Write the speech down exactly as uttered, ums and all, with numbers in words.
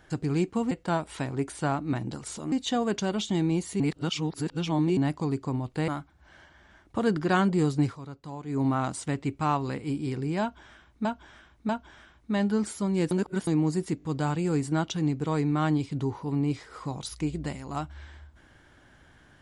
Pilipoveta Feliksa Mendelssohna. U večerašnjoj emisiji držimo mi nekoliko moteva. Pored grandioznih oratorijuma Sveti Pavle i Ilija, ma, ma, Mendelssohn je u muzici podario i značajni broj manjih duhovnih horskih dela.